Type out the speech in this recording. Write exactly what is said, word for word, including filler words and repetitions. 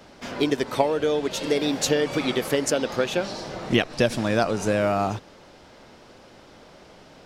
into the corridor, which then in turn put your defence under pressure? Yep, definitely. That was their... Uh